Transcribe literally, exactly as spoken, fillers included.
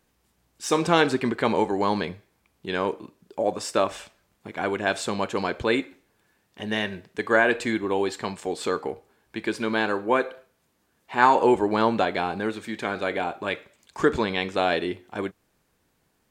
sometimes it can become overwhelming, you know, all the stuff. Like I would have so much on my plate, and then the gratitude would always come full circle, because no matter what, how overwhelmed I got, and there was a few times I got like crippling anxiety, I would